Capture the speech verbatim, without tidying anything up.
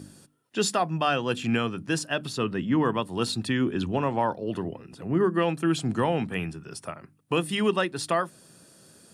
Just stopping by to let you know that this episode that you are about to listen to is one of our older ones, and we were going through some growing pains at this time. But if you would like to start